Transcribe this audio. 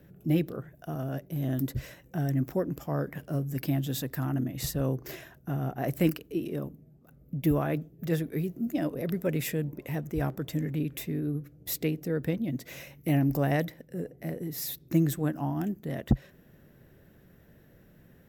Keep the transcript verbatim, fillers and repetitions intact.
neighbor uh, and uh, an important part of the Kansas economy. So uh, I think, you know, do I disagree? You know, everybody should have the opportunity to state their opinions. And I'm glad uh, as things went on that